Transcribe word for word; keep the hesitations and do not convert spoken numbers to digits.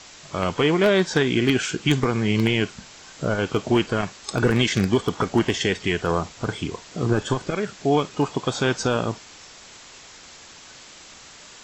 появляется, и лишь избранные имеют какой-то ограниченный доступ к какой-то части этого архива. Значит, во-вторых, по то, что касается